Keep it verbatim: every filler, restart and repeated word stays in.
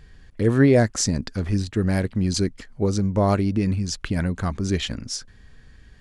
Every accent of his dramatic music was embodied in his piano compositions.